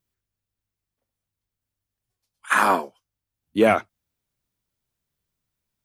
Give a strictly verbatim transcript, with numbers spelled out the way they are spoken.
Wow. Yeah.